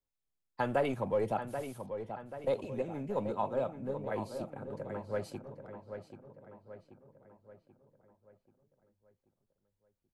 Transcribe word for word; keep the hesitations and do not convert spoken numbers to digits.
ทันใต้ดินของบริษัทและอีกเรื่องหนึ่งที่ผมนึกออกก็แบบเรื่องไวชิปนะรู้จักไหมไวชิป